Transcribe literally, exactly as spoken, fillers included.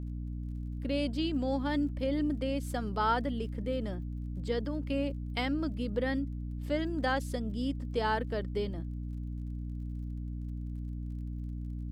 Crazy Mohan film दे संवाद लिखदे न जदूं के एम. घिबरन फिल्म दा संगीत त्यार करदे न।